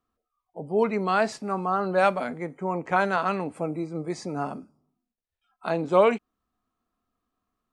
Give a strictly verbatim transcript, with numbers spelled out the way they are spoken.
obwohl die meisten normalen Werbeagenturen keine Ahnung von diesem Wissen haben. Ein solch